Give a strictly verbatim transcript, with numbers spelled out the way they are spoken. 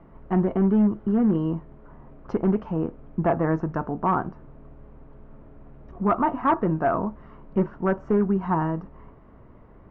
and the ending -ine to indicate that there is a double bond. What might happen though if, let's say, we had